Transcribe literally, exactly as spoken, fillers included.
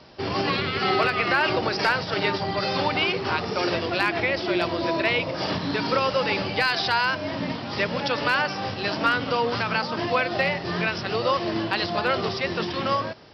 Hola, ¿qué tal? ¿Cómo están? Soy Enzo Fortuny, actor de doblaje, soy la voz de Drake, de Frodo, de Inuyasha, de muchos más. Les mando un abrazo fuerte, un gran saludo al Escuadrón doscientos uno.